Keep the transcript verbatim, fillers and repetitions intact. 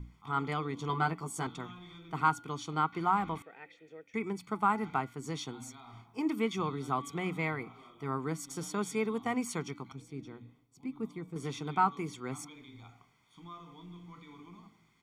Palmdale Regional Medical Center. The hospital shall not be liable for actions or treatments provided by physicians. Individual results may vary. There are risks associated with any surgical procedure. Speak with your physician about these risks